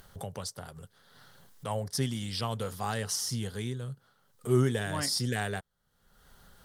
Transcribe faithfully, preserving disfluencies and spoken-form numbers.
compostable. Donc, tu sais, les genres de verre cirés, là, eux, la, ouais. si la, la